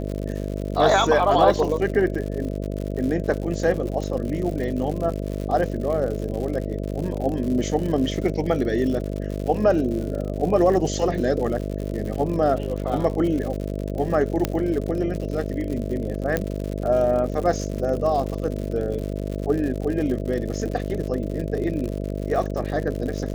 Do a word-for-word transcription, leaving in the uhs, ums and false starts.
اه يا بس عم حرام انا عليك اقصد والله. فكره ان, إن انت تكون سايب الاثر ليهم، لان هم عارف اللي هو زي ما بقول لك ايه، هم هم مش هم مش فكره هم اللي باين لك، هم ال... هم الولد الصالح اللي هيدعو لك، يعني هم ايوه هم فاهم. كل هم هيكونوا كل كل اللي انت طلعت بيه من الدنيا، فاهم؟ آه فبس ده ده اعتقد آه، كل كل اللي في بالي. بس انت احكي لي طيب، انت ايه ال... ايه اكتر حاجه انت نفسك